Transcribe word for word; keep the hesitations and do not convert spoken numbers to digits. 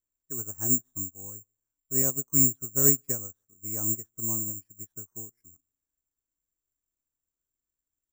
It was a handsome boy, for the other queens were very jealous that the youngest among them should be so fortunate.